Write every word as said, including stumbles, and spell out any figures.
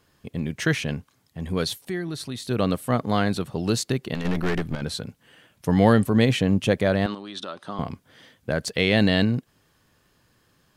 and nutrition, and who has fearlessly stood on the front lines of holistic and integrative medicine. For more information, check out ann louise dot com. That's A N N